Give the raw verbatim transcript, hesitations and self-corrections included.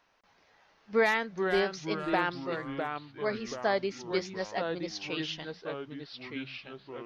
Brand lives in Bamberg, where he studies business administration.